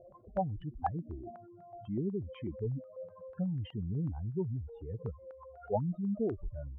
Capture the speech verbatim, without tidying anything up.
爆汁排骨、绝味翅中、盖式牛腩肉末茄子、黄金豆腐等